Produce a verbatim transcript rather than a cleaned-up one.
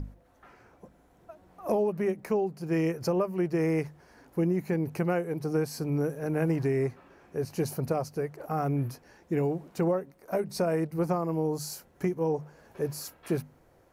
Albeit cold today, it's a lovely day. When you can come out into this in, the, in any day, it's just fantastic. And, you know, to work outside with animals, people, it's just